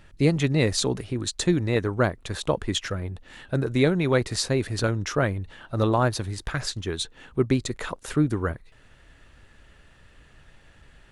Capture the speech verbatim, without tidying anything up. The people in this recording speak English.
The engineer saw that he was too near the wreck to stop his train, and that the only way to save his own train and the lives of his passengers would be to cut through the wreck.